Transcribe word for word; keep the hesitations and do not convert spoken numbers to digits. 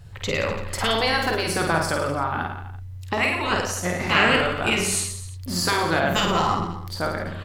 too. Tell me that the miso pesto was on it. I think it was. It had it is so good. The bomb. So good.